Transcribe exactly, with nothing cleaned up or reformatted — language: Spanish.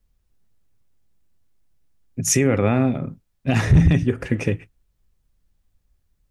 Sí, ¿verdad? Yo creo que